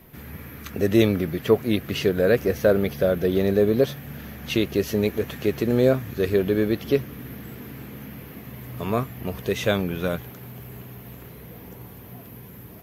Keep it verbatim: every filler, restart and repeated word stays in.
Dediğim gibi çok iyi pişirilerek eser miktarda yenilebilir. Çiğ kesinlikle tüketilmiyor. Zehirli bir bitki. Ama muhteşem güzel.